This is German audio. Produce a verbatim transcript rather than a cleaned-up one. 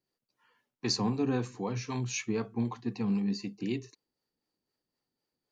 Besondere Forschungsschwerpunkte der Universität